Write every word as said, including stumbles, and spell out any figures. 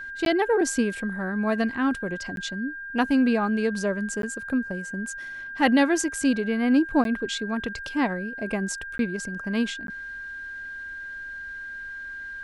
She had never received from her more than outward attention, nothing beyond the observances of complaisance, had never succeeded in any point which she wanted to carry against previous inclination.